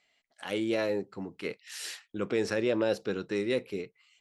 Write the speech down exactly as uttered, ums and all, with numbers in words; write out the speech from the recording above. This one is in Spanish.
Ahí ya como que lo pensaría más, pero te diría que